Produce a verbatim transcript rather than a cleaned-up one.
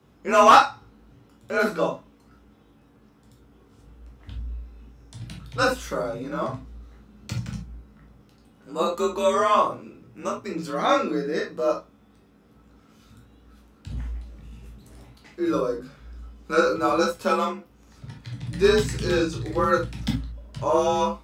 You know what? Let's go. Let's try, you know? What could go wrong? Nothing's wrong with it, but you know, like, let, now let's tell them this is worth all